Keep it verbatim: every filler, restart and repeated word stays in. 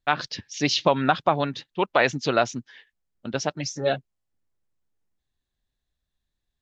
Nacht, sich vom Nachbarhund totbeißen zu lassen. Und das hat mich sehr